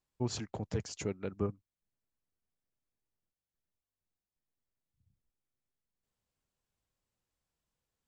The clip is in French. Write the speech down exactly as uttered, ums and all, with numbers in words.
Aussi le contexte, tu vois, de l'album.